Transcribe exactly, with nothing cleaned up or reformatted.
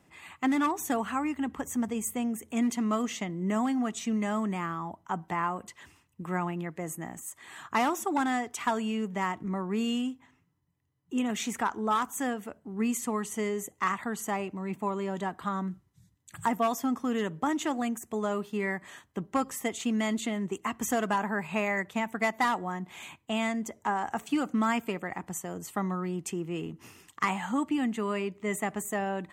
And then also, how are you going to put some of these things into motion, knowing what you know now about growing your business? I also want to tell you that Marie, you know, she's got lots of resources at her site, marie forleo dot com. I've also included a bunch of links below here, the books that she mentioned, the episode about her hair, can't forget that one, and uh, a few of my favorite episodes from Marie T V. I hope you enjoyed this episode.